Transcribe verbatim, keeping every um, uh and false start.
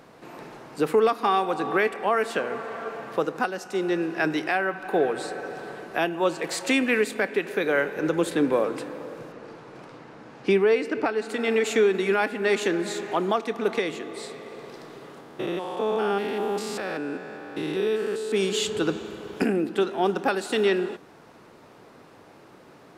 Zafrullah Khan was a great orator for the Palestinian and the Arab cause and was an extremely respected figure in the Muslim world. He raised the Palestinian issue in the United Nations on multiple occasions. In his speech to the, to, on the Palestinian